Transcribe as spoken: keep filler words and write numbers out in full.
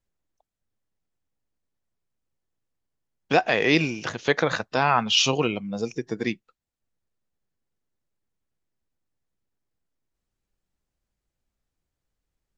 لا، ايه الفكره خدتها عن الشغل لما نزلت التدريب؟